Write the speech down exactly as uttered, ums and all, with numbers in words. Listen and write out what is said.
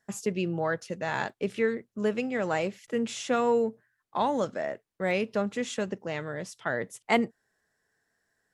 has to be more to that. If you're living your life, then show all of it, right? Don't just show the glamorous parts. And